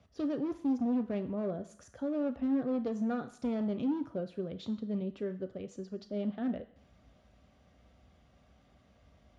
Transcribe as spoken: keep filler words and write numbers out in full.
So that with these nudibranch mollusks, color apparently does not stand in any close relation to the nature of the places which they inhabit.